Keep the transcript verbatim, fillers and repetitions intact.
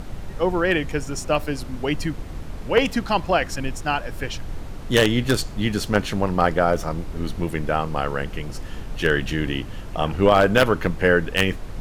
overrated because the stuff is way too, way too complex and it's not efficient. Yeah, you just you just mentioned one of my guys on who's moving down my rankings, Jerry Jeudy, um, who I had never compared any